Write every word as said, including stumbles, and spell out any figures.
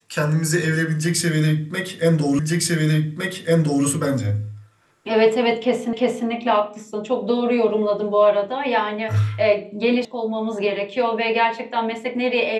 Kendimizi evirebilecek seviyede gitmek en doğru, bilecek seviyede gitmek en doğrusu bence. Evet evet kesin kesinlikle haklısın. Çok doğru yorumladın bu arada. Yani e, gelişik olmamız gerekiyor ve gerçekten meslek nereye